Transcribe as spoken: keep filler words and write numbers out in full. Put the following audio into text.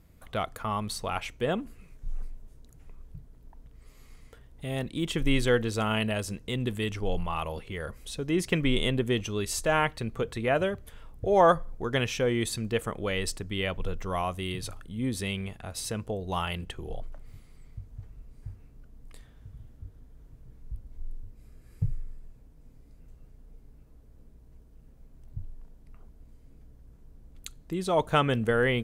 dot com slash B I M. And each of these are designed as an individual model here. So these can be individually stacked and put together, or we're going to show you some different ways to be able to draw these using a simple line tool. These all come in varying